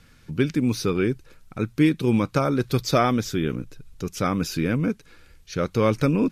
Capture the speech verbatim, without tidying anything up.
בלתי מוסרית, על פי תרומתה לתוצאה מסוימת. תוצאה מסוימת שהתועלתנות